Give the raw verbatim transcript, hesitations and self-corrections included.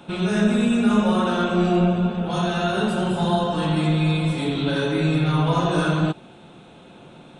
الذين ظلموا ولا تخاطبني في الذين ظلموا